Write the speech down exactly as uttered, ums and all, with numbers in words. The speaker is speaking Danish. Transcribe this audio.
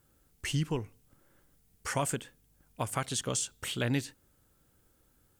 people, profit og faktisk også planet.